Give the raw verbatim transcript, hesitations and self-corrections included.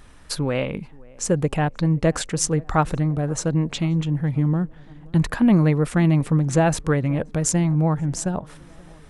"Sway," said the captain, dexterously profiting by the sudden change in her humor, and cunningly refraining from exasperating it by saying more himself.